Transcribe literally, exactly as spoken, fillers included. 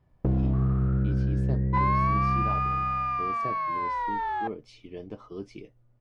以及塞浦路斯希腊人和塞浦路斯土耳其人的和解。